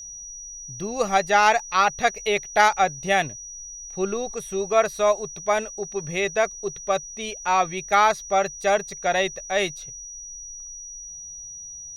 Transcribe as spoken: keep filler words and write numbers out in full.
दू हजार आठक एकटा अध्ययन, फ्लूक सुगरसँ उत्पन्न उपभेदक उत्पत्ति आ विकास पर चर्च करैत अछि।